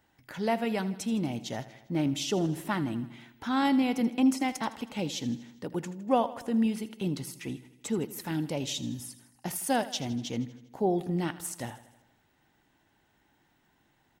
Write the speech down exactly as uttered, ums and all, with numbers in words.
A clever young teenager named Sean Fanning pioneered an internet application that would rock the music industry to its foundations, a search engine called Napster.